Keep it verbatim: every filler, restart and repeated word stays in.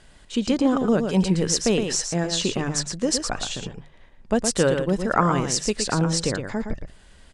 She did not look into his face as she asked this question, but stood with her eyes fixed on the stair carpet.